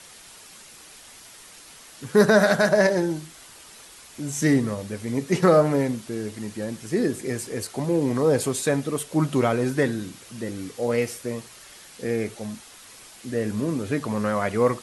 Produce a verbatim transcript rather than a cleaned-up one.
Sí, no, definitivamente, definitivamente. Sí, es, es, es como uno de esos centros culturales del, del oeste, eh, com- del mundo, sí, como Nueva York.